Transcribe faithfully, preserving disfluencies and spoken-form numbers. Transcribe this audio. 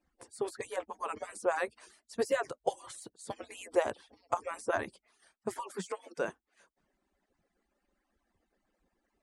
som ska hjälpa våra mensvärk. Speciellt oss som lider av mensvärk. För folk förstår inte.